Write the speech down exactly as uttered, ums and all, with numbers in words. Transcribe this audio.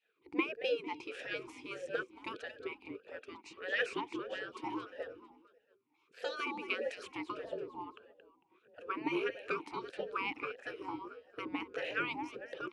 It may be that he finds he's not good at making pottage, and I thought well to help him. So they began to struggle forward. But when they had got a little way up the hill, they met the herrings in total